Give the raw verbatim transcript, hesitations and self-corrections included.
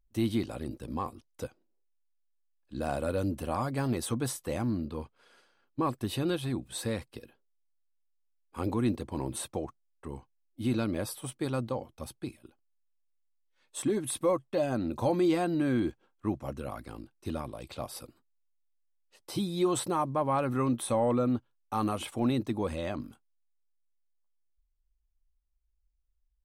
Det gillar inte Malte. Läraren Dragan är så bestämd och Malte känner sig osäker. Han går inte på någon sport och gillar mest att spela dataspel. Slutspurten, kom igen nu, ropar Dragan till alla i klassen. Tio snabba varv runt salen, annars får ni inte gå hem.